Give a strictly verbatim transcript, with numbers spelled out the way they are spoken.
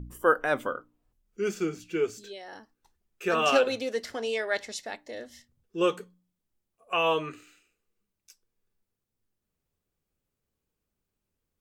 forever. This is just... Yeah. God. Until we do the twenty-year retrospective. Look, um...